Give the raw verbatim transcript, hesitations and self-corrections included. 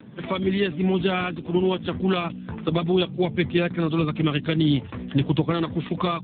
Familia zimoja hazikununua chakula sababu ya kuwa peke yake na dola za Kimarekani. Ni kutokana na kushuka